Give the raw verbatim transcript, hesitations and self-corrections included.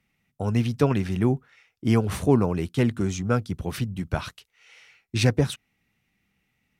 En évitant les vélos et en frôlant les quelques humains qui profitent du parc, j'aperçois